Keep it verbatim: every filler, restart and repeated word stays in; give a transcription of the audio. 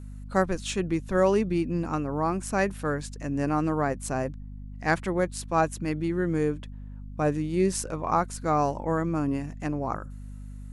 Carpets should be thoroughly beaten on the wrong side first and then on the right side, after which spots may be removed by the use of ox gall or ammonia and water.